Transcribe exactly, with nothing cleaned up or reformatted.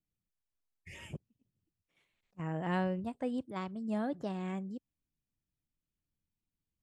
Trời ơi, nhắc tới Zip Line mới nhớ cha. Zip